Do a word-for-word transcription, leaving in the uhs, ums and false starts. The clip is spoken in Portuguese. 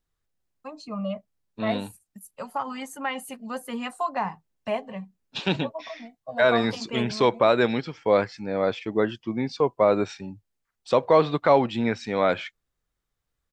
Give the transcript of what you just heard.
infantil, né? Hum. Mas eu falo isso, mas se você refogar pedra, eu vou comer. Colocar Cara, um ens- temperinho ali. ensopado é muito forte, né? Eu acho que eu gosto de tudo ensopado, assim. Só por causa do caldinho, assim, eu acho.